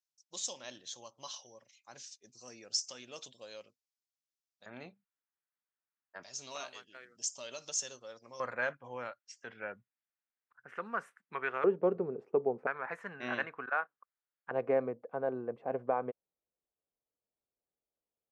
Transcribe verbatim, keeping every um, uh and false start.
بُص هو ما قلّش، هو اتمحور، عارف اتغيّر، ستايلاته اتغيّرت. فاهمني؟ يعني باحس إن هو فاهمك ال أيوه. الستايلات بس هي اللي اتغيّرت، إنما هو الراب هو still راب. أصل هُم س ما بيغيّروش برضه من أسلوبهم فاهم، باحس إن إمم. الأغاني كلّها أنا جامد، أنا اللي مش عارف باعمل